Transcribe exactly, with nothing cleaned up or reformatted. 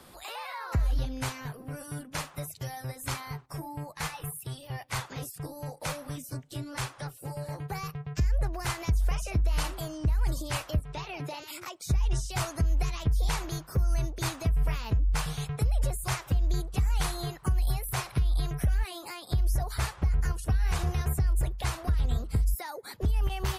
I am not rude, but this girl is not cool. I see her at my school, always looking like a fool. But I'm the one that's fresher than, and no one here is better than. I try to show them that I can be cool and be their friend. Then they just laugh and be dying, and on the inside I am crying. I am so hot that I'm frying, now sounds like I'm whining. So, mirror, mirror, mirror.